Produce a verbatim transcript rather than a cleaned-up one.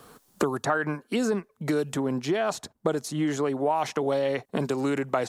The retardant isn't good to ingest, but it's usually washed away and diluted by